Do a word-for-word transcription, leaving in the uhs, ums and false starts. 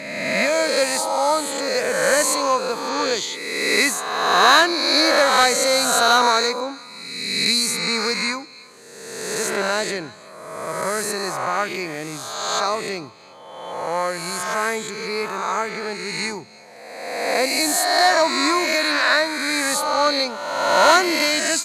The response to the blessing of the foolish is one, either by saying Salaam Alaikum, peace be with you. Just imagine, a person is barking and he's shouting, or he's trying to create an argument with you. And instead of you getting angry, responding, one day just